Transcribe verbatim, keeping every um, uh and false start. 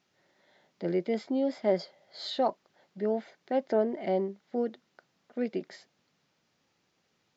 The latest news has shocked both patrons and food critics.